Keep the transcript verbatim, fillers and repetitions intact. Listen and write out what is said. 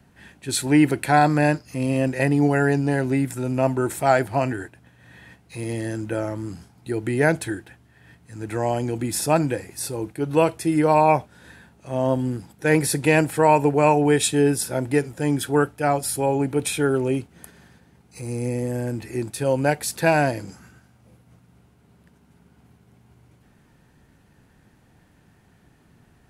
just leave a comment, and anywhere in there leave the number five hundred, and um, you'll be entered. And the drawing will be Sunday. So good luck to you all. Um, thanks again for all the well wishes. I'm getting things worked out slowly but surely. And until next time.